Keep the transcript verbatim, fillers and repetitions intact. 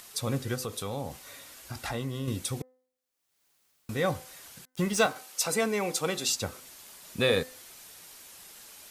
전해드렸었죠. 아, 다행히 조금인데요. 김 기자, 자세한 내용 전해주시죠. 네.